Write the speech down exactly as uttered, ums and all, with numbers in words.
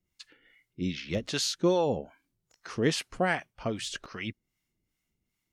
is yet to score. Chris Pratt posts creep